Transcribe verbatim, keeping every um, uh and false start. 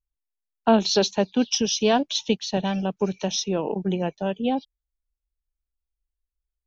Els estatuts socials fixaran l'aportació obligatòria.